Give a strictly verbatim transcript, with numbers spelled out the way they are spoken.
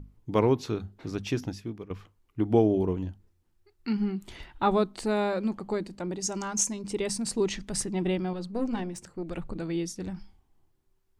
бороться за честность выборов любого уровня. Угу. А вот, ну, какой-то там резонансный, интересный случай в последнее время у вас был на местных выборах, куда вы ездили?